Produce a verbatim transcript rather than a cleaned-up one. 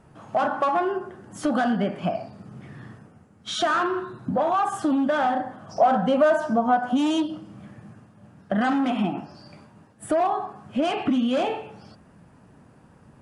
और पवन सुगंधित है। शाम बहुत सुंदर और दिवस बहुत ही रम्य है। सो हे प्रिय,